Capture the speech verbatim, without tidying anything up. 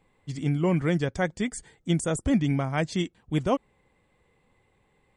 in Lone Ranger tactics in suspending Mahachi without